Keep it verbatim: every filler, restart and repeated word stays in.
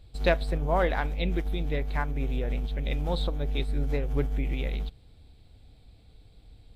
steps involved, and in between there can be rearrangement. In most of the cases there would be rearrangement.